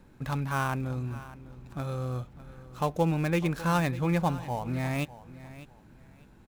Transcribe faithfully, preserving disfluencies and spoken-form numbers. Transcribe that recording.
มึงทำทานมึงเออเขากลัวมึงไม่ได้กินข้าวเห็นช่วงนี้ผอมๆไง